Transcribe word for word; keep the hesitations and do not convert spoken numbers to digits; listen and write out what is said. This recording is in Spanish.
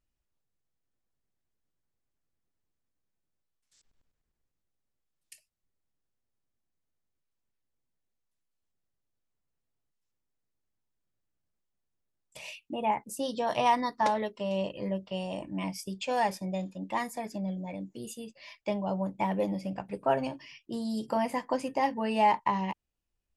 Mira, sí, yo he anotado lo que, lo que me has dicho, ascendente en Cáncer, signo lunar en Piscis, tengo a, Bu- a Venus en Capricornio, y con esas cositas voy a,